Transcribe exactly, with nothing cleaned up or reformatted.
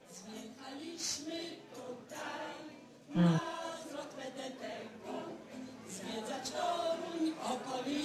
Zjechaliśmy tutaj na zwrot P D T, zwiedzać Toruń, okolice.